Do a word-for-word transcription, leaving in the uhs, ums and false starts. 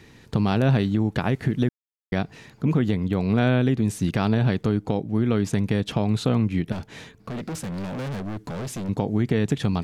同埋咧係要解決呢個嘅。咁佢形容咧呢段時間咧係對國會女性嘅創傷月啊。佢亦都承諾咧係會改善國會嘅職場文